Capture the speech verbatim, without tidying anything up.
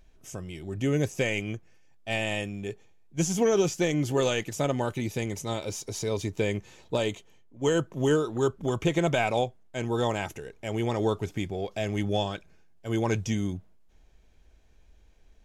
from you. We're doing a thing, and this is one of those things where, like, it's not a marketing thing, it's not a, a salesy thing. Like, we're we're we're we're picking a battle, and we're going after it, and we want to work with people, and we want and we want to do